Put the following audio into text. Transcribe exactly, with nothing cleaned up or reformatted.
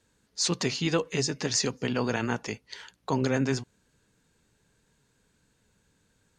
Su tejido es de terciopelo granate, con grandes volúmenes de color rojo.